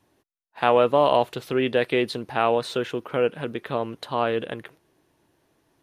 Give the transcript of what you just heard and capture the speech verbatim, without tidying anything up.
However, after three decades in power, Social Credit had become tired and complacent.